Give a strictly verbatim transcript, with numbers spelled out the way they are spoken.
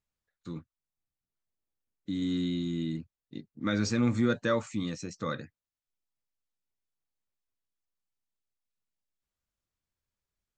Tu. E, e- mas você não viu até o fim essa história.